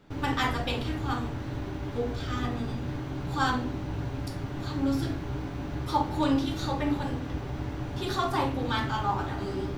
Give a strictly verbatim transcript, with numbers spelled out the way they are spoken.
มันอาจจะเป็นแค่ความผูกพันความความรู้สึกขอบคุณที่เขาเป็นคนที่เข้าใจปูมาตลอดอะ